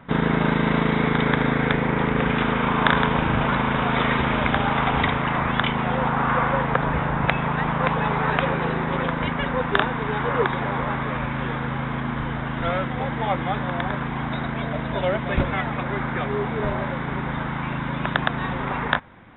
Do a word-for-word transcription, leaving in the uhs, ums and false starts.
Color if they can't